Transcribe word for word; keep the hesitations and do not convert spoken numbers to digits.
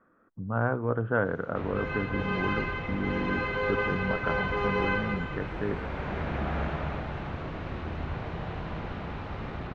Mas agora já era. Agora eu perdi o molho e eu tenho macarrão sem molho nenhum. Quer ser